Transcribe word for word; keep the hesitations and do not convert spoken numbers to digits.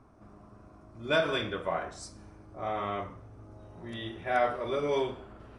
leveling device. Um, we have a little